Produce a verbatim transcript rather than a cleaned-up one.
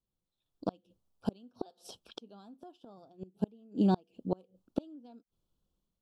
like putting clips to go on social and putting, you know, like what things are